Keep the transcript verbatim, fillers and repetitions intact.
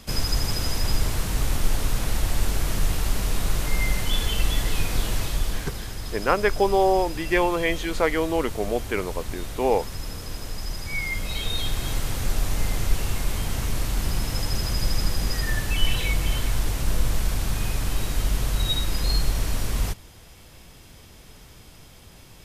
でなんでこのビデオの編集作業能力を持ってるのかというと、